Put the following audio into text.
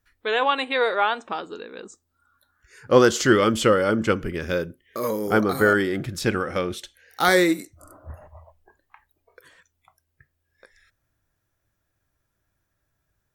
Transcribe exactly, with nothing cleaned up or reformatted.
But I want to hear what Ron's positive is. Oh, that's true. I'm sorry. I'm jumping ahead. Oh, I'm a very uh, inconsiderate host. I...